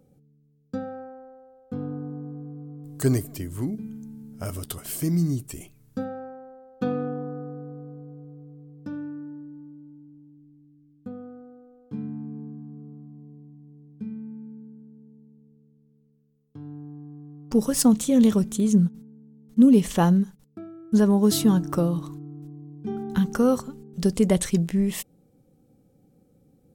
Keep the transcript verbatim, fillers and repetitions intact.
Connectez-vous à votre féminité. Pour ressentir l'érotisme, nous les femmes, nous avons reçu un corps, un corps doté d'attributs